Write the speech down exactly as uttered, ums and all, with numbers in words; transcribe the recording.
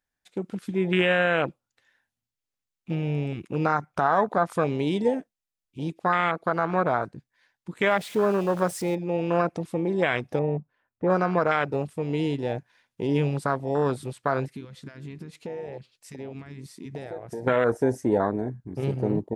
Acho que eu preferiria um, o Natal com a família e com a, com a namorada. Porque eu acho que o Ano Novo assim ele não, não é tão familiar. Então, ter uma namorada, uma família e uns avós, uns parentes que gostam da gente, acho que é, seria o mais Com ideal, assim. certeza é o essencial, né? Você tá Uhum.